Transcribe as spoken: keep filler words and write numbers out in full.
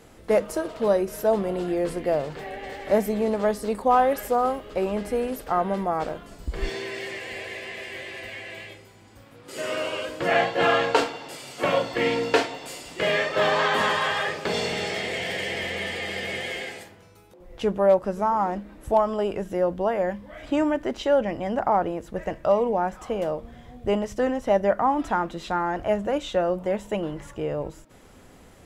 that took place so many years ago, as the University Choir sung A and T's alma mater. Jabril Kazan, formerly Azil Blair, humored the children in the audience with an old-wise tale. Then the students had their own time to shine as they showed their singing skills.